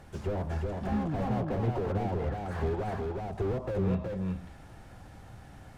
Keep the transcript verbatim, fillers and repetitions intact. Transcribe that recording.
ยอดนะยอดนะภายนอกกันไม่เจอได้เลยถือว่าถือว่าถือว่าเป็นเป็น